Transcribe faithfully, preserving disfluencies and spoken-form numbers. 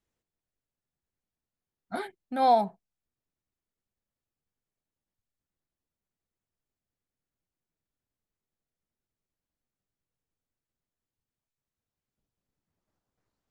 ¡Ah! No,